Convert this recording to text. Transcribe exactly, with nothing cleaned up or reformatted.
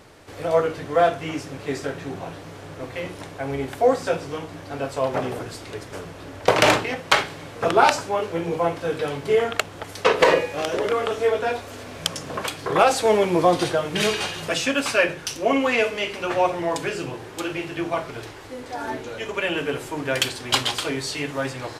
in order to grab these in case they're too hot. Okay? And we need four sets of them, and that's all we need for this experiment. Okay? The last one, we'll move on to down here. Uh, everyone's okay with that? The last one, we'll move on to down here. I should have said, one way of making the water more visible would have been to do what with it? Food dye. You could put in a little bit of food dye just to begin with, so you see it rising up.